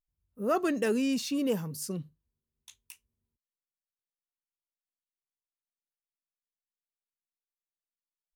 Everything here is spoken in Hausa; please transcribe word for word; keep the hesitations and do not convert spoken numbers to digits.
Rabin ɗari shi ne hamsin.